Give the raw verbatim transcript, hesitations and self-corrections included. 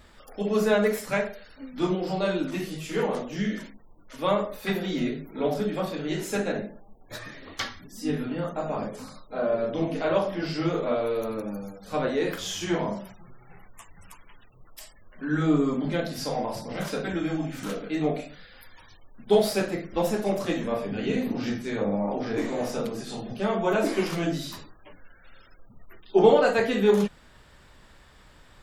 Proposer un extrait de mon journal d'écriture du vingt février, l'entrée du vingt février de cette année, si elle veut bien apparaître. Euh, donc, alors que je euh, travaillais sur le bouquin qui sort en mars prochain, qui s'appelle Le Verrou du Fleuve. Et donc, dans cette, dans cette entrée du vingt février, où j'étais, euh, où j'avais commencé à bosser sur le bouquin, voilà ce que je me dis. Au moment d'attaquer le verrou